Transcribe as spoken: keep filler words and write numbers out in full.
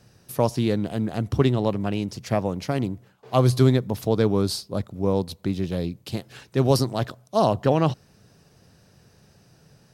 frothy and, and, and putting a lot of money into travel and training, I was doing it before there was like World's B J J camp. There wasn't like, oh, go on a